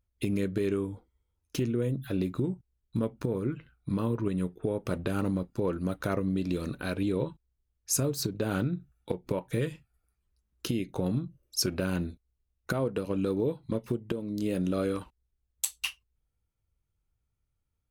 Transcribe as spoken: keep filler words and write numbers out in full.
inge bedo ki lweny aligu mapol ma orwenyo kwo pa dano mapol makato milion aryo, South Sudan opoke ki kom Sudan ka odoko lobo ma pud dong nyen loyo.